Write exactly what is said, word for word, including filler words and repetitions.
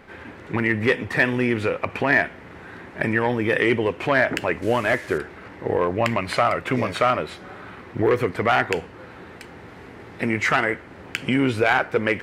when you're getting ten leaves a, a plant, and you're only able to plant like one hectare or one Monsanto or two yeah. Monsantos worth of tobacco, and you're trying to use that to make